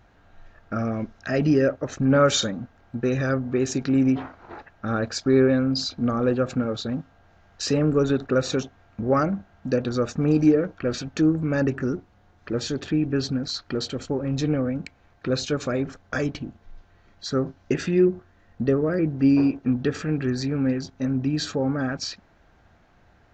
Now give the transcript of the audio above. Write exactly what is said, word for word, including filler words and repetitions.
um, idea of nursing. They have basically the uh, experience, knowledge of nursing. Same goes with cluster one, that is of media, cluster two medical, cluster three business, cluster four engineering, cluster five I T. So if you divide the different resumes in these formats,